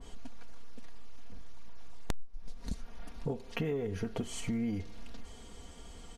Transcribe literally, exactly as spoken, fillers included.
Ok, je te suis.